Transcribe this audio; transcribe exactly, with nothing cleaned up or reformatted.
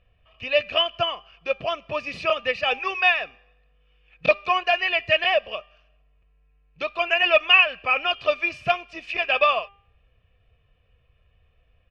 qu'il est grand temps de prendre position déjà nous-mêmes, de condamner les ténèbres, de condamner le mal par notre vie sanctifiée d'abord.